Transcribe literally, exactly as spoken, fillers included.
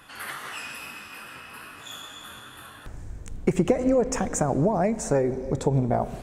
If you get your attacks out wide, so we're talking about